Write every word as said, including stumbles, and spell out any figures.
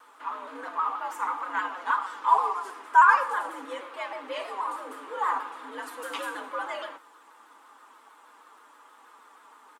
அவங்க இந்த மாம்பழம் சாப்பிட்றாங்கன்னா அவங்களுக்கு தாய் மருந்து இயற்கையாவே வேகமாக ஊறாது. நல்லா சுருண்டு அந்த குழந்தைகள்